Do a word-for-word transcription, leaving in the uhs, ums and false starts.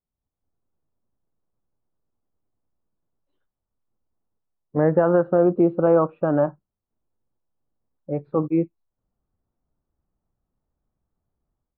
मेरे ख्याल से इसमें भी तीसरा ही ऑप्शन है। एक सौ बीस।